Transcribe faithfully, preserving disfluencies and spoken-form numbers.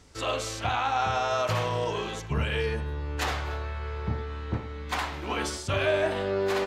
The shadows gray. We say